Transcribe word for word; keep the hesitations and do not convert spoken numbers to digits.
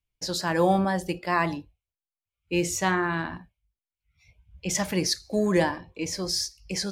esos aromas de Cali, esa, esa frescura, esos, esos